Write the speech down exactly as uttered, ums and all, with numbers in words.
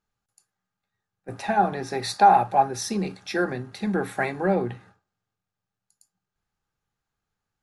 The town is a stop on the scenic German Timber Frame Road.